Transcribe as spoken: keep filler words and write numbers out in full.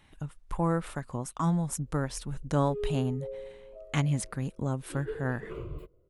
of poor Freckles almost burst with dull pain and his great love for her.